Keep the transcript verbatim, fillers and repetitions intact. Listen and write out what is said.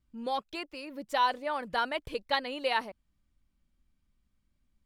ਮੌਕੇ 'ਤੇ ਵਿਚਾਰ ਲਿਆਉਣ ਦਾ ਮੈਂ ਠੇਕਾ ਨਹੀਂ ਲਿਆ ਹੈ।